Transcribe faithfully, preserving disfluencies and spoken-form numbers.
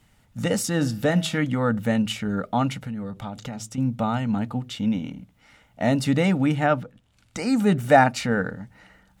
This is Venture Your Adventure Entrepreneur Podcasting by Michael Cheney. And today we have David Vatcher.